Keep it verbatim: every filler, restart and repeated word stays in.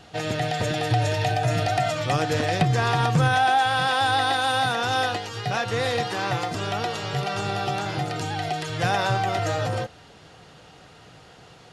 Dama